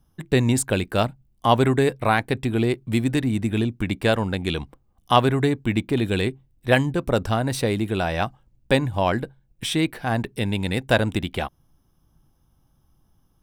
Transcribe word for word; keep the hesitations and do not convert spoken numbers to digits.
Tennis കളിക്കാർ അവരുടെ റാക്കറ്റുകളെ വിവിധ രീതികളിൽ പിടിക്കാറുണ്ടെങ്കിലും അവരുടെ പിടിക്കലുകളെ രണ്ട് പ്രധാന ശൈലികളായ പെൻഹോൾഡ്, ഷേക്ക്ഹാൻഡ് എന്നിങ്ങനെ തരംതിരിക്കാം.